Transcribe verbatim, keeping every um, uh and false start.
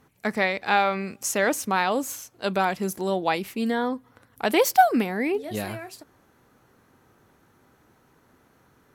Okay, um, Sarah smiles about his little wifey now. Are they still married? Yes, yeah. They are still